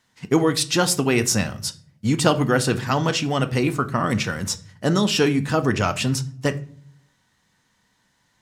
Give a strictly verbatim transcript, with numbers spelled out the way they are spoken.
It works just the way it sounds. You tell Progressive how much you want to pay for car insurance, and they'll show you coverage options that...